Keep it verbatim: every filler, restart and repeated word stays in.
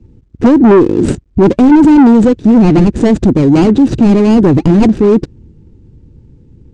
Good news! With Amazon Music, you have access to the largest catalog of ad-free